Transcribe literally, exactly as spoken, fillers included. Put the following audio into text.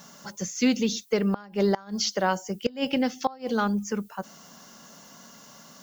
auch das südlich der Magellanstraße gelegene Feuerland zur Patrouille.